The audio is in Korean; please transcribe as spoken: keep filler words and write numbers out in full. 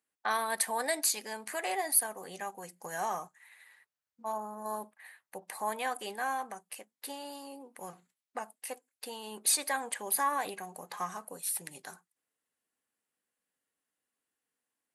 아 저는 지금 프리랜서로 일하고 있고요. 어 뭐 번역이나 마케팅 뭐 마케팅 시장 조사 이런 거 다 하고 있습니다.